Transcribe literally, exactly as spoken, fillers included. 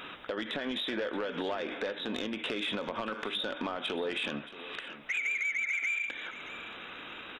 Every time you see that red light, that's an indication of one hundred percent modulation.